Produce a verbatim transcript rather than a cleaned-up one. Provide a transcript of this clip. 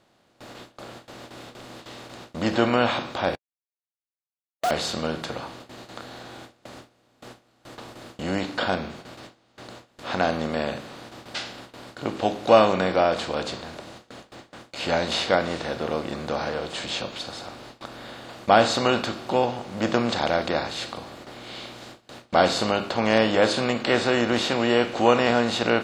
믿음을 합하여 말씀을 들어 유익한 하나님의 그 복과 은혜가 주어지는 귀한 시간이 되도록 인도하여 주시옵소서. 말씀을 듣고 믿음 자라게 하시고 말씀을 통해 예수님께서 이루신 우리의 구원의 현실을